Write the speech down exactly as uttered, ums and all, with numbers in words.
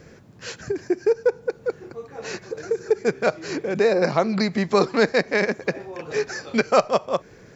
They're hungry people, man. No.